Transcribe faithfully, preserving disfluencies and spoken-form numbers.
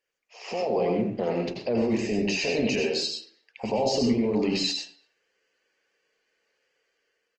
Falling and Everything Changes have also been released.